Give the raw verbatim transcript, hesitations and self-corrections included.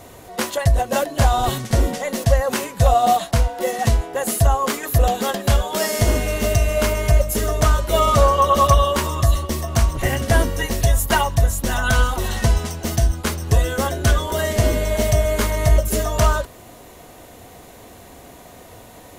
Trend them don't know. Anywhere we go, yeah, that's how we flow. On the way to our goals, and nothing can stop us now. We're on the way to our